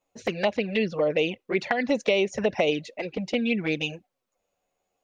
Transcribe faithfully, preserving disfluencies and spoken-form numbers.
nothing newsworthy, returned his gaze to the page and continued reading.